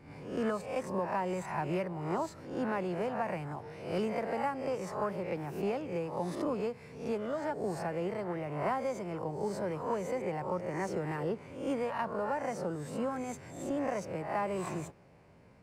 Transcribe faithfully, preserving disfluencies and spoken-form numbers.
y los ex vocales Javier Muñoz y Maribel Barreno. El interpelante es Jorge Peñafiel, de Construye, quien los acusa de irregularidades en el concurso de jueces de la Corte Nacional y de aprobar resoluciones sin respetar el sistema.